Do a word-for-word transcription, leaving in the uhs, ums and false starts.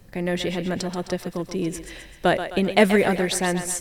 I know she had mental health difficulties, but in every other sense,